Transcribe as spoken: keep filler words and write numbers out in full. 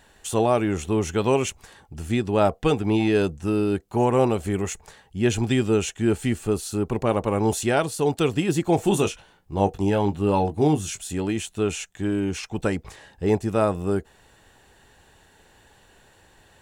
Os salários dos jogadores devido à pandemia de coronavírus. E as medidas que a FIFA se prepara para anunciar são tardias e confusas, na opinião de alguns especialistas que escutei. A entidade